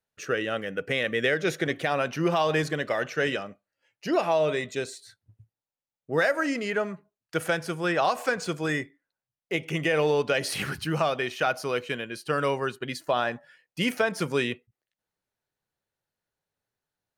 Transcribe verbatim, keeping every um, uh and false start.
Trae Young in the paint. I mean, they're just going to count on Jrue Holiday's going to guard Trae Young. Jrue Holiday just, wherever you need him defensively, offensively, it can get a little dicey with Jrue Holiday's shot selection and his turnovers, but he's fine. Defensively,